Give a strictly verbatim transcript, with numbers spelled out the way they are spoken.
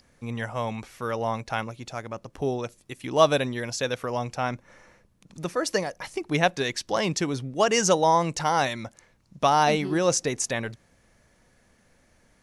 in your home for a long time, like you talk about the pool, if if you love it and you're going to stay there for a long time, the first thing I, I think we have to explain too is what is a long time by mm-hmm. real estate standards.